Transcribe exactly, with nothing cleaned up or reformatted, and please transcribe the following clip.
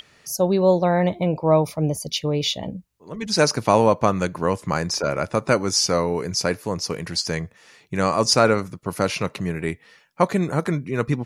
So we will learn and grow from the situation. Let me just ask a follow-up on the growth mindset. I thought that was so insightful and so interesting. You know, outside of the professional community, how can how can you know people